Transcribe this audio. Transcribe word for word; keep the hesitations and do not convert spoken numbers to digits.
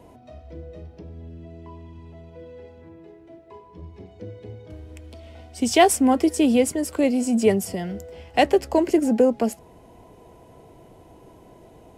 Сейчас смотрите Есминскую резиденцию. Этот комплекс был построен